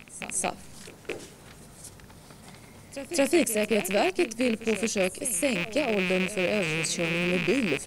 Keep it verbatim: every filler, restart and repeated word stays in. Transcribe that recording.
S A F. Trafiksäkerhetsverket vill på försök sänka åldern för övningskörning med bil